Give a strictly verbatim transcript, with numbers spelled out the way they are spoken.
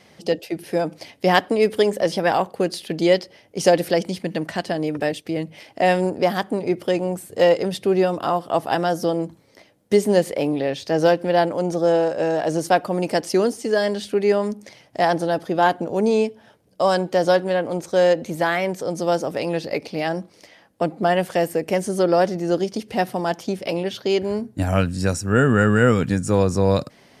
Der Typ für. Wir hatten übrigens, also ich habe ja auch kurz studiert, ich sollte vielleicht nicht mit einem Cutter nebenbei spielen. Ähm, wir hatten übrigens äh, im Studium auch auf einmal so ein Business-Englisch. Da sollten wir dann unsere, äh, also es war Kommunikationsdesign, das Studium, äh, an so einer privaten Uni. Und da sollten wir dann unsere Designs und sowas auf Englisch erklären. Und meine Fresse, kennst du so Leute, die so richtig performativ Englisch reden? Ja, das so, so.